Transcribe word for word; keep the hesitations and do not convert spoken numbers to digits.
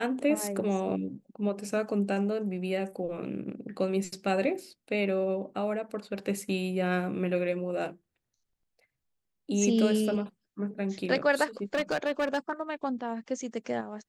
Antes, Ay, como, sí. como te estaba contando, vivía con, con mis padres, pero ahora por suerte sí ya me logré mudar y todo está más, Sí. más tranquilo. ¿Recuerdas, Sí, sí, sí. recu- recuerdas cuando me contabas que sí te quedabas